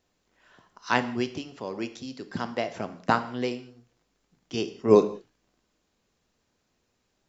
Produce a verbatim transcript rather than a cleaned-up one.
I'm waiting for Ricky to come back from Tanglin Gate Road.